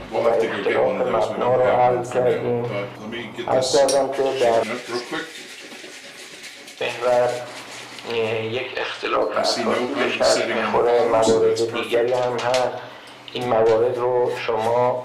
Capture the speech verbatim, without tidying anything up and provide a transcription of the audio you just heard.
We'll have to go get one of those. We don't have one for now, but let me get this real quick. یک اختلاف دیگری هم هست. این موارد رو شما